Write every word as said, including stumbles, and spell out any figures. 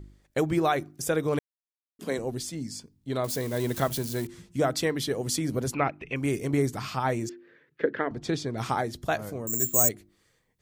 it would be like, instead of going playing overseas, you know what I'm saying? Now you're in the competition, you got a championship overseas, but it's not the N B A. N B A is the highest competition, the highest platform. Right. And it's like,